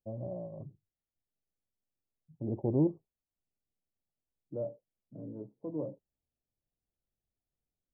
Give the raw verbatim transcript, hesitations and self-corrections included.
آه، الإكوادور. لا، يعني خد وقت.